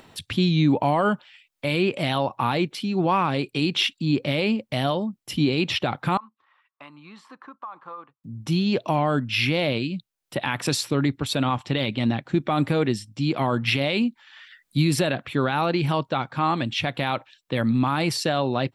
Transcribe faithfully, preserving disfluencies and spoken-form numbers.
It's P U R A L I T Y H E A L T H dot com. And use the coupon code D R J to access thirty percent off today. Again, that coupon code is D R J. Use that at Purality Health dot com and check out their MyCell Lipo